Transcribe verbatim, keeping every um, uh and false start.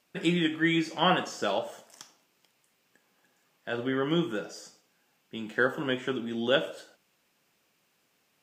eighty degrees on itself as we remove this. Being careful to make sure that we lift